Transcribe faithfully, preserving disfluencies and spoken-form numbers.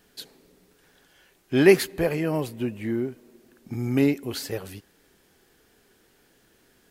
L'expérience de Dieu met au service.